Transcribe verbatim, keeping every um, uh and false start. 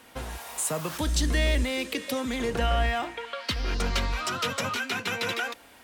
सब पुछदे ने किथों मिलदा आ